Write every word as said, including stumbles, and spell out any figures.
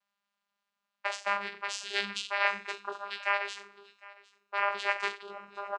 Estão pacientes para que comunicar